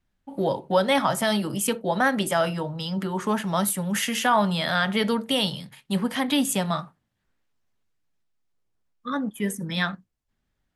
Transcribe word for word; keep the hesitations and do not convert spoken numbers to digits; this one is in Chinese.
国国内好像有一些国漫比较有名，比如说什么《雄狮少年》啊，这些都是电影。你会看这些吗？啊，你觉得怎么样？